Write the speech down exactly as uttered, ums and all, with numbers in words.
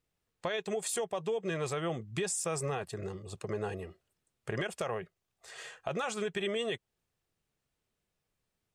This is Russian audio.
Поэтому все подобное назовем бессознательным запоминанием. Пример второй. Однажды на перемене